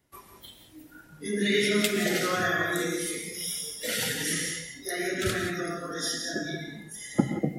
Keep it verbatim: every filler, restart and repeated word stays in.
Entre ellos me ayudó a la que y hay otro mentor por eso también.